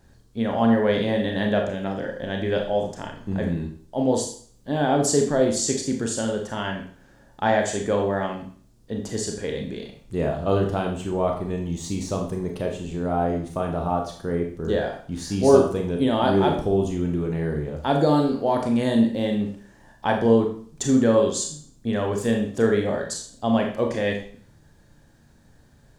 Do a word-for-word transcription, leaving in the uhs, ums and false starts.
you know, on your way in and end up in another. And I do that all the time. Mm-hmm. I almost, I would say probably sixty percent of the time I actually go where I'm anticipating being. Yeah. Other times you're walking in, you see something that catches your eye, you find a hot scrape, or yeah. you see or, something that you know, really I, pulls you into an area. I've gone walking in and I blow two does, you know, within thirty yards. I'm like, okay,